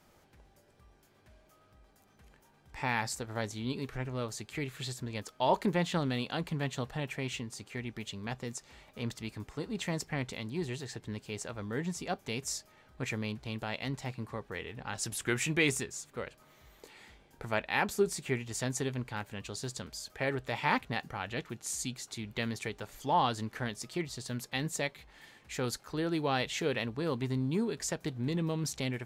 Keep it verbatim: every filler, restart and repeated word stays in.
Pass that provides a uniquely protective level of security for systems against all conventional and many unconventional penetration security breaching methods. Aims to be completely transparent to end users, except in the case of emergency updates, which are maintained by N Tech Incorporated on a subscription basis, of course. Provide absolute security to sensitive and confidential systems. Paired with the HackNet project, which seeks to demonstrate the flaws in current security systems, N S E C shows clearly why it should and will be the new accepted minimum standard of